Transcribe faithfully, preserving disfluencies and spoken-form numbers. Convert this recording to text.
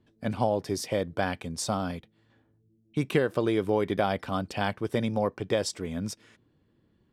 and hauled his head back inside. He carefully avoided eye contact with any more pedestrians,